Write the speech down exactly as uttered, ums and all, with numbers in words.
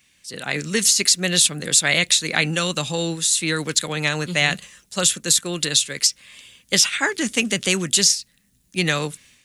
I live six minutes from there, so I actually I know the whole sphere, what's going on with mm-hmm. that, plus with the school districts. It's hard to think that they would just, you know,